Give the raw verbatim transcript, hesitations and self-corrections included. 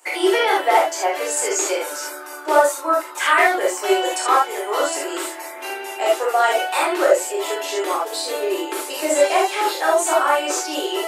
Even a vet tech assistant. Plus, work tirelessly with top universities and provide endless internship opportunities because at EdCash Elsa I S D,